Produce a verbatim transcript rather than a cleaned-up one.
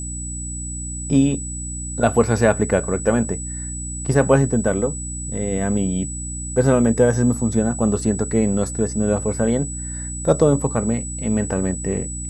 y la fuerza sea aplicada correctamente. Quizá puedas intentarlo. Eh, a mí personalmente a veces me funciona cuando siento que no estoy haciendo la fuerza bien. Trato de enfocarme en mentalmente